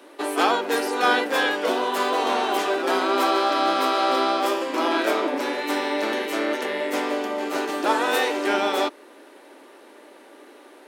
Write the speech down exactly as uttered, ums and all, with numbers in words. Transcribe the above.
of this life that goes out by the way, like a